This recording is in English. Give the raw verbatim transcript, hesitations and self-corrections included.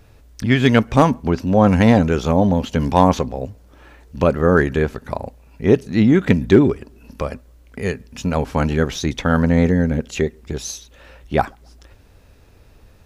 Using a pump with one hand is almost impossible, but very difficult. It you can do it, but it's no fun. Did you ever see Terminator and that chick just, yeah.